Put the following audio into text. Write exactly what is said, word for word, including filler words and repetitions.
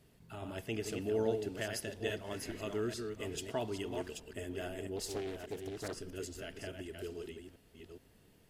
Um, I think it's immoral to pass that debt on to others, and it's probably illegal. And, uh, and we'll see if, if the president does in fact have the ability.